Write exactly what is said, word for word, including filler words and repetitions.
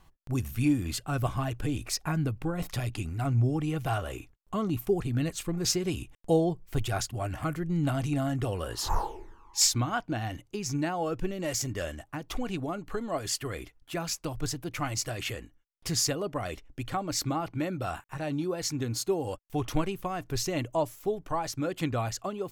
with views over high peaks and the breathtaking Nunwardia Valley. Only forty minutes from the city, all for just one hundred ninety-nine dollars. Smartman is now open in Essendon at twenty-one Primrose Street, just opposite the train station. To celebrate, become a Smart member at our new Essendon store for twenty-five percent off full price merchandise on your